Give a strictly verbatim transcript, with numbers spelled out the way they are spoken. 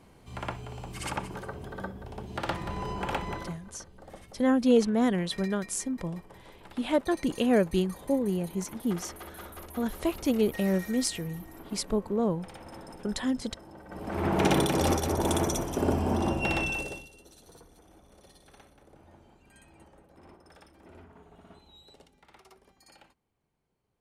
Dance. Thénardier's manners were not simple. He had not the air of being wholly at his ease. While affecting an air of mystery, he spoke low. From time to time,